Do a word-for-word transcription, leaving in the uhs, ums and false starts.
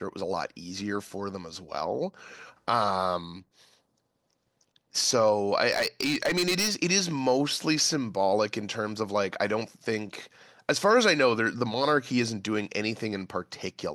it was a lot easier for them as well. Um, so I, I, I mean, it is, it is mostly symbolic in terms of like, I don't think, as far as I know, the monarchy isn't doing anything in particular